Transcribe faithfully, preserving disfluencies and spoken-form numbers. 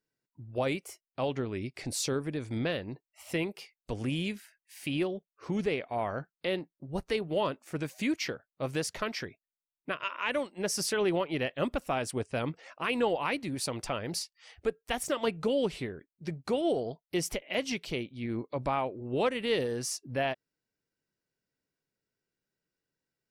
white, elderly, conservative men think, believe, feel, who they are, and what they want for the future of this country. Now, I don't necessarily want you to empathize with them. I know I do sometimes, but that's not my goal here. The goal is to educate you about what it is that